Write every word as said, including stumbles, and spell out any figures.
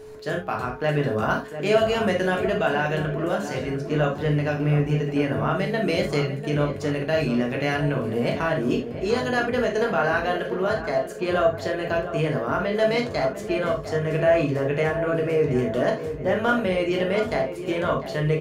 චර් පහක් ලැබෙනවා. ඒ වගේම මෙතන අපිට බලා ගන්න පුළුවන් settings කියලා option එකක් මේ විදිහට තියෙනවා. මෙන්න මේ settings කියන option එකට ඊළඟට යන්න ඕනේ. හරි. ඊළඟට අපිට මෙතන බලා ගන්න පුළුවන් chats කියලා option එකක් තියෙනවා. මෙන්න මේ chats කියන option එකට ඊළඟට යන්න ඕනේ මේ විදිහට. දැන් මම මේ විදිහට මේ chats කියන option එක